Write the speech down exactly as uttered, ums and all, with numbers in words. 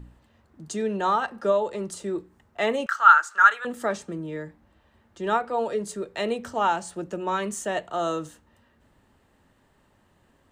Do not go into any class, not even freshman year. Do not go into any class with the mindset of